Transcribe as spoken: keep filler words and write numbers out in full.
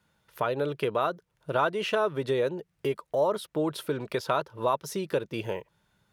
Final के बाद, राजिशा विजयन एक और स्पोर्ट्स फ़िल्म के साथ वापसी करती हैं।